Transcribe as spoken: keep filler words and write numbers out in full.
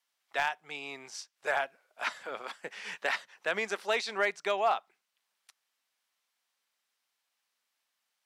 that means that, that, that means inflation rates go up.